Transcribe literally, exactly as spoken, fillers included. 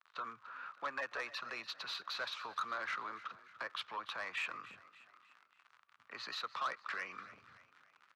them when their data leads to successful commercial impl- exploitation? Is this a pipe dream?